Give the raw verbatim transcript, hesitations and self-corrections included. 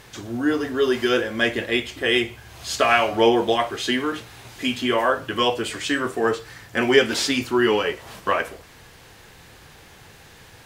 It's really, really good at making H K style roller block receivers. P T R developed this receiver for us, and we have the C three oh eight rifle.